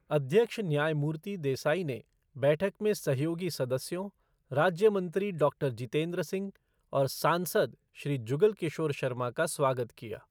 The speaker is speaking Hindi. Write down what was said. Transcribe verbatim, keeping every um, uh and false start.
अध्यक्ष न्यायमूर्ति देसाई ने बैठक में सहयोगी सदस्यों, राज्य मंत्री डॉक्टर जितेंद्र सिंह और सांसद श्री जुगल किशोर शर्मा का स्वागत किया।